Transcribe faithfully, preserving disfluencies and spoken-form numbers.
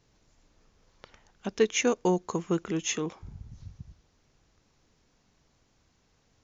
а ты че окко выключил